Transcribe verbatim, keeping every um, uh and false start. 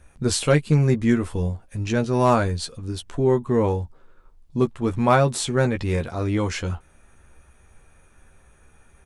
The strikingly beautiful and gentle eyes of this poor girl looked with mild serenity at Alyosha.